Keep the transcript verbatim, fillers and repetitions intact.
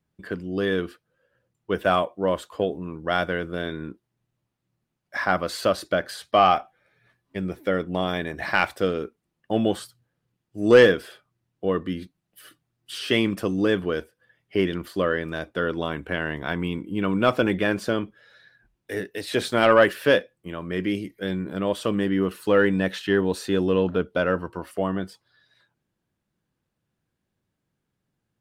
could live without Ross Colton rather than have a suspect spot in the third line and have to almost live or be shamed to live with Hayden Fleury in that third line pairing. I mean, you know, nothing against him. It's just not a right fit, you know, maybe. And, and also maybe with Fleury next year, we'll see a little bit better of a performance.